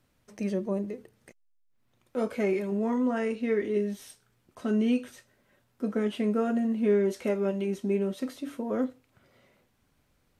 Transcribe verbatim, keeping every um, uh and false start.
These are blended. Okay, in warm light, here is Clinique's Good Garden Here is Kat Von D's Medium sixty-four.